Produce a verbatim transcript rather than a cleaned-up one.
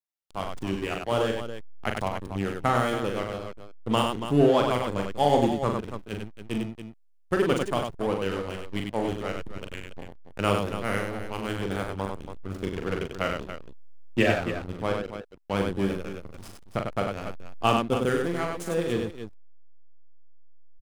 talked to The Athletic, I talked to the New York Times, I talked to The Motley Fool, I talked to like all these companies, and, and, and pretty much across the board, they were like, we totally tried to do it. And I was like, all right, well, I'm not going to have a month, we're just going to get rid of it entirely. Yeah, yeah. Why, why, why they do that? Um, the third thing I would say is,